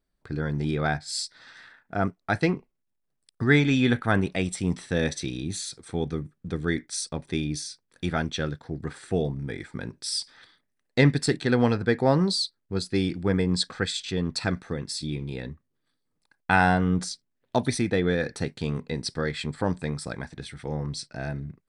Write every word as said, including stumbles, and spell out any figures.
popular in the U S. Um, I think really you look around the eighteen thirties for the, the roots of these evangelical reform movements. In particular, one of the big ones was the Women's Christian Temperance Union. And obviously they were taking inspiration from things like Methodist reforms, um,